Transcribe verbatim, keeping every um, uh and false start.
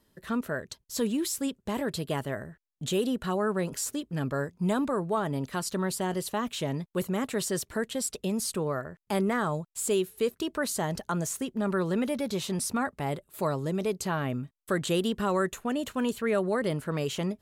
comfort, so you sleep better together. J D Power ranks Sleep Number number one in customer satisfaction with mattresses purchased in-store. And now, save fifty percent on the Sleep Number Limited Edition Smart Bed for a limited time. For J D Power twenty twenty-three award information,